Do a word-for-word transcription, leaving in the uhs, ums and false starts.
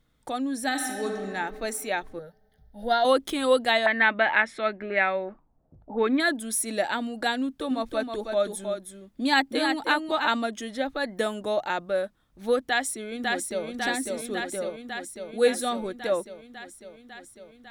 Kɔnuzã si woɖuna ƒe sia ƒe. Ŋuawo kee wogayɔna be asɔgliawo. Ŋu nye du si le Amuganuto me ƒe toxɔdu. Míate ŋu akpɔ amedzrodzeƒe deŋgɔ abe Volta Serene Hotel, Chances Hotel, Waison Hotel.